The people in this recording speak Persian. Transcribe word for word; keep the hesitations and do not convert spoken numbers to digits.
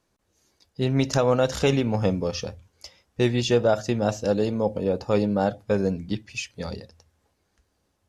این میتواند خیلی مهم باشد، به ویژه وقتی مسئله موقعیتهای مرگ و زندگی پیش میآید.